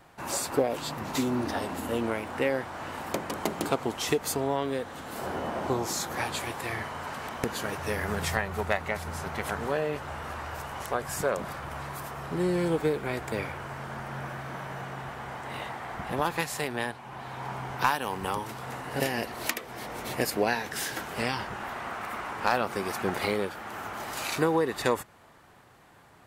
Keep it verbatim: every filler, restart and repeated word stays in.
scratched beam type thing right there. A couple chips along it. A little scratch right there. Chips right there. I'm going to try and go back at this a different way. Like so. A little bit right there. And like I say, man, I don't know. That that's wax. Yeah. I don't think it's been painted. No way to tell.